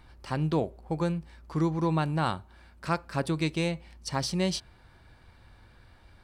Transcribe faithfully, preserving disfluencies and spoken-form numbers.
단독 혹은 그룹으로 만나 각 가족에게 자신의